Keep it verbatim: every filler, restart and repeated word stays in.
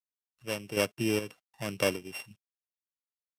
when they appeared on television.